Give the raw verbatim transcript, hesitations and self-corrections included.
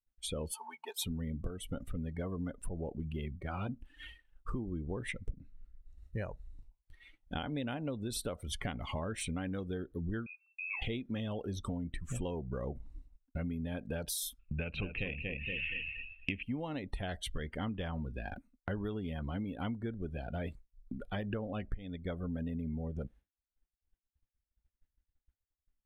ourselves so we get some reimbursement from the government for what we gave God. Who are we worshiping? Yeah. I mean, I know this stuff is kind of harsh, and I know there we're hate mail is going to flow, bro. I mean, that that's that's, that's okay. okay. If you want a tax break, I'm down with that. I really am. I mean, I'm good with that. I I don't like paying the government any more than